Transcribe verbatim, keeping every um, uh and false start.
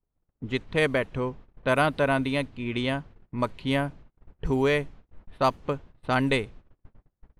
ਜਿੱਥੇ ਬੈਠੋ ਤਰ੍ਹਾਂ ਤਰ੍ਹਾਂ ਦੀਆਂ ਕੀੜੀਆਂ, ਮੱਖੀਆਂ, ਠੂਏ, ਸੱਪ, ਸਾਂਢੇ.